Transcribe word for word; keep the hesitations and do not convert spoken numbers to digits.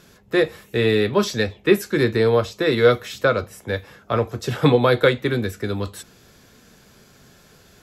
で、えー、もしね、デスクで電話して予約したらですね、あの、こちらも毎回言ってるんですけども、